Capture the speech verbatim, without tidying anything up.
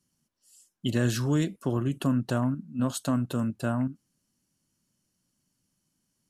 Il a joué pour Luton Town, Northampton Town.